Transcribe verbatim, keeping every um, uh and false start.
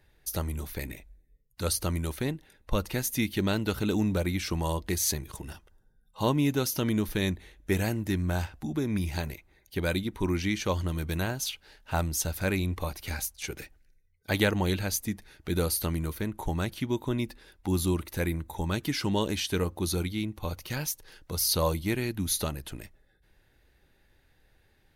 داستامینوفنه. داستامینوفن پادکستیه که من داخل اون برای شما قصه میخونم. حامی داستامینوفن برند محبوب میهنه که برای پروژه شاهنامه به نثر همسفر این پادکست شده. اگر مایل هستید به داستامینوفن کمکی بکنید، بزرگترین کمک شما اشتراک گذاری این پادکست با سایر دوستانتونه.